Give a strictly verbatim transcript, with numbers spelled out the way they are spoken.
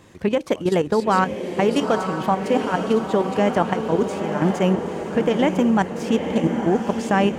佢一直以嚟都話喺呢個情況之下，要做嘅就係保持冷靜。佢哋咧正密切評估局勢，